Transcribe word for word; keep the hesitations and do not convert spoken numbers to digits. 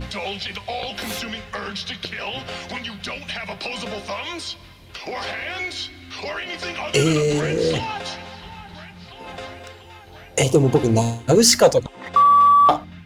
indulge in all-consuming urge to kill when you don't have opposable thumbs? Or hands? Or anything other than a bread slot? えー、でも僕ナウシカとか